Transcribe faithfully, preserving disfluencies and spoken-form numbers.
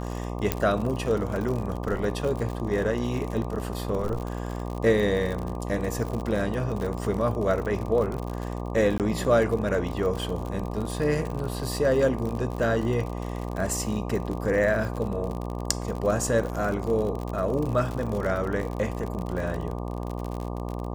y estaban muchos de los alumnos, pero el hecho de que estuviera allí el profesor eh, en ese cumpleaños donde fuimos a jugar béisbol, eh, lo hizo algo maravilloso. Entonces no sé si hay algún detalle así que tú creas como que pueda ser algo aún más memorable este cumpleaños.